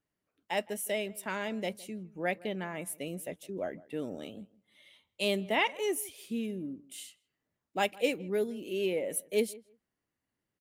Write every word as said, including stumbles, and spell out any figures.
at the same time that you recognize things that you are doing. And that is huge. Like, it really is. It's